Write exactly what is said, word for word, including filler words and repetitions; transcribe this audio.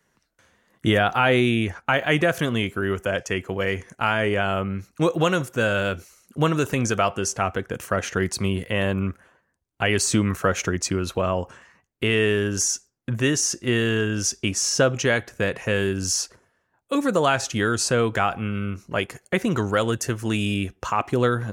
Yeah, I, I I definitely agree with that takeaway. I um w- one of the one of the things about this topic that frustrates me, and I assume frustrates you as well, is this is a subject that has over the last year or so gotten, like, I think relatively popular,